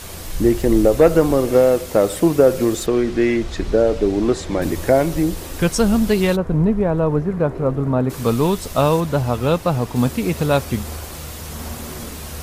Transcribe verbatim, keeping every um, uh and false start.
لیکن له بده مرغه تاثر دا جوړ شوی دی چې دا د ولس مالکان دي. که څه هم د ایالت نوي اعلی وزیر ډاکټر عبدالمالک بلوچ او د هغه په حکومتي ائتلاف کې